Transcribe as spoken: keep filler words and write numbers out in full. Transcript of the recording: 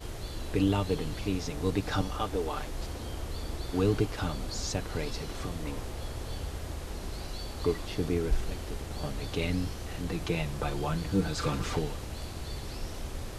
beloved and pleasing, will become otherwise, will become separated from me. It should be reflected upon again and again by one who has gone forth.